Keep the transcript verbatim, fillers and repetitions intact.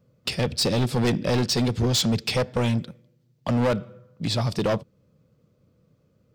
Cap til alle forvent, alle tænker på os som et Cap-brand, og nu har vi så haft et op